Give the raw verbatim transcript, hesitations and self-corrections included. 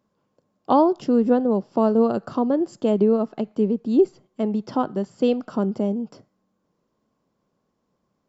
all children will follow a common schedule of activities and be taught the same content